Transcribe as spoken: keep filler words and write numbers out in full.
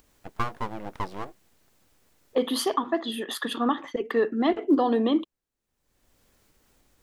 J'ai pas encore eu l'occasion. Et tu sais, en fait, je- ce que je remarque, c'est que même dans le même